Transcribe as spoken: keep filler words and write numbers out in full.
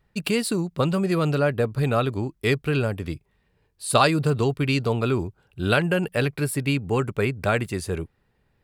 ఈ కేసు పంతొమ్మిది వందల డబ్బై నాలుగు ఏప్రిల్ నాటిది, సాయుధ దోపిడీ దొంగలు లండన్ ఎలక్ట్రిసిటీ బోర్డుపై దాడి చేశారు.